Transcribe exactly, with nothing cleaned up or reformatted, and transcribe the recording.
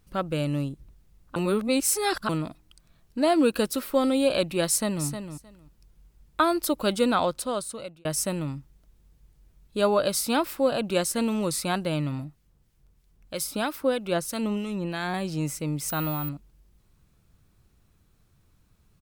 pa bɛn no yi. Amwerɛbɛsia ka no, na mmirikatufoɔ no yɛ aduasanum. Anto Kwadwo na ɔtɔɔ so aduasanum. Yɛwɔ asuafoɔ aduasanum wɔ suadan no mu. Asuafoɔ aduasanum no nyinaa yi nsɛmmisa no ano.